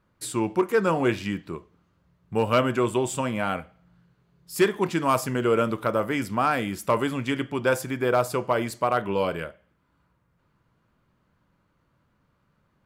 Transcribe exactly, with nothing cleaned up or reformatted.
Isso, por que não o Egito? Mohammed ousou sonhar. Se ele continuasse melhorando cada vez mais, talvez um dia ele pudesse liderar seu país para a glória.